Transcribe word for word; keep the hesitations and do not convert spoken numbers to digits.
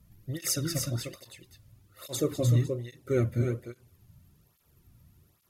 mille cinq cent trente-huit François Ier, peu à peu, peu à peu,